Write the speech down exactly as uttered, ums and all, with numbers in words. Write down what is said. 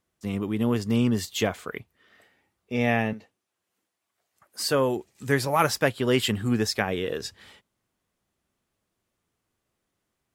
name, but we know his name is Jeffrey. And so there's a lot of speculation who this guy is.